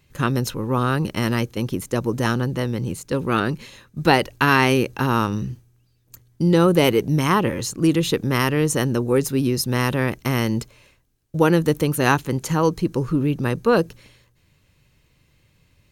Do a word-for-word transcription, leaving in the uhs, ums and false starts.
comments were wrong, and I think he's doubled down on them, and he's still wrong. But I um, know that it matters. Leadership matters, and the words we use matter. And one of the things I often tell people who read my book,